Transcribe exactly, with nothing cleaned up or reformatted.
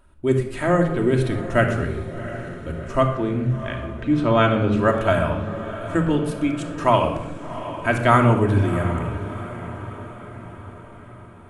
With characteristic treachery, the truckling and pusillanimous reptile, crippled speech Trollope, has gone over to the enemy.